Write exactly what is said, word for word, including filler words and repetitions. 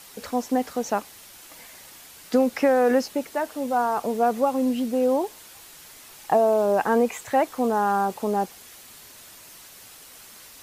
transmettre ça. Donc euh, le spectacle, on va, on va voir une vidéo, euh, un extrait qu'on a, qu'on a